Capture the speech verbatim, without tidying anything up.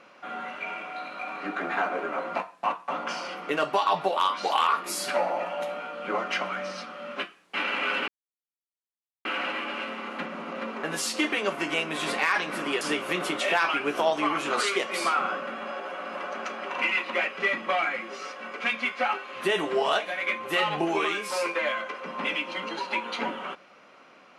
You can have it in a box. In a bo bo box? Tall. Your choice. And the skipping of the game is just adding to the as a vintage copy with all the original skips. It has got dead boys. Plenty tough. Dead what? Dead boys. Maybe two to stick to.